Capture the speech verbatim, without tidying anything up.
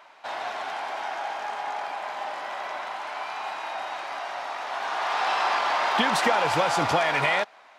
Duke's got his lesson plan in hand.